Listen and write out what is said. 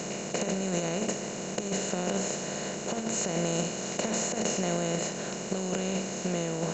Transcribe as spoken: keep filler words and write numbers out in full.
Cernywiaid, Geuffordd, Pontsenni, Castell Newydd, Lowri, Myw.